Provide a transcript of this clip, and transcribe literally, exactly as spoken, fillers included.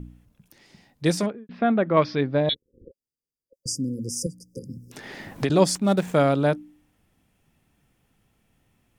Det som utsända gav sig iväg det lossnade fölet